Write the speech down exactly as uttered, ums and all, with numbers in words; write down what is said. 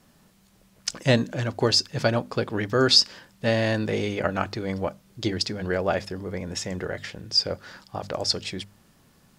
And, and of course, if I don't click reverse, then they are not doing what gears do in real life. They're moving in the same direction. So I'll have to also choose